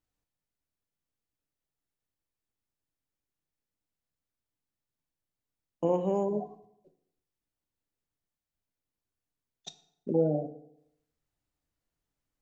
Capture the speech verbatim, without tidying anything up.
Mm-hmm. Yeah.